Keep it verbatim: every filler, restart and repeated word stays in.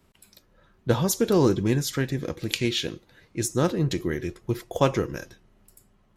The hospital administrative application is not integrated with QuadraMed.